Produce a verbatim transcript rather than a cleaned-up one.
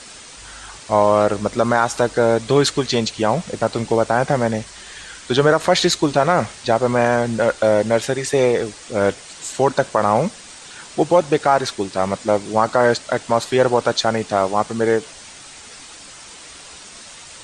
और मतलब मैं आज तक दो स्कूल चेंज किया हूँ, इतना तुमको बताया था मैंने। तो जो मेरा फर्स्ट स्कूल था ना, जहाँ पे मैं नर्सरी से फोर्थ तक पढ़ा हूँ, वो बहुत बेकार स्कूल था। मतलब वहाँ का एटमॉस्फेयर बहुत अच्छा नहीं था। वहाँ पे मेरे